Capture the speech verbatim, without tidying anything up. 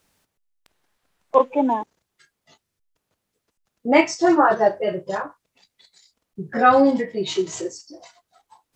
Okay ma'am. Next हम आ जाते हैं बेटा ग्राउंड टिश्यू सिस्टम।